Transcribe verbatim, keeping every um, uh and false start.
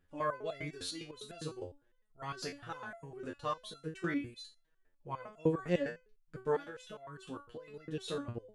Far away, the sea was visible, rising high over the tops of the trees, while overhead, the brighter stars were plainly discernible.